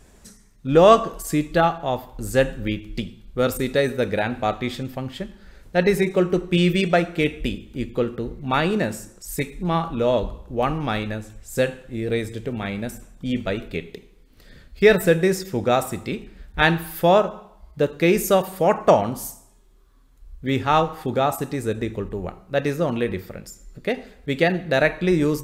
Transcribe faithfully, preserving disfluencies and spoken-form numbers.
log zeta of zvt, where zeta is the grand partition function, that is equal to Pv by Kt equal to minus sigma log one minus z e raised to minus e by kt. Here z is fugacity, and for the case of photons we have fugacity z equal to one. That is the only difference. Okay, we can directly use